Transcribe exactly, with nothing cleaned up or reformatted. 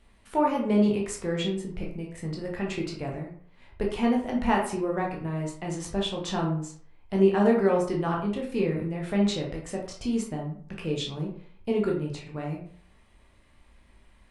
Four had many excursions and picnics into the country together, but Kenneth and Patsy were recognized as especial chums, and the other girls did not interfere in their friendship except to tease them, occasionally, in a good-natured way.